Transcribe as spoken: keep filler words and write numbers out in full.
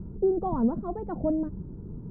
จริงก่อนว่าเขาไปกับคนมา